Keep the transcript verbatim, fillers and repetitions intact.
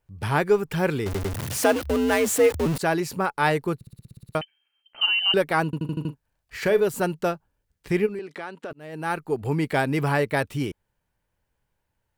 भागवथरले सन् उन्नाइस सय उन्चालिसमा आएको शैव सन्त थिरुनिलकान्त नयनारको भूमिका निभाएका थिए।